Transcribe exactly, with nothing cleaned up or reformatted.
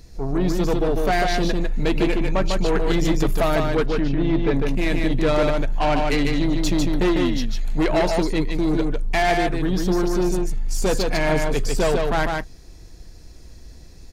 reasonable fashion, making it much more easy to find what you need than can be done on a YouTube page. We also include added resources such as Excel practice.